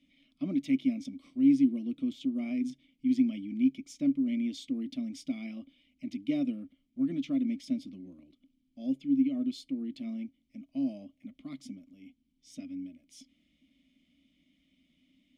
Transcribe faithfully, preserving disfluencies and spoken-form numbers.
I'm going to take you on some crazy roller coaster rides using my unique extemporaneous storytelling style, and together we're going to try to make sense of the world, all through the art of storytelling, and all in approximately seven minutes.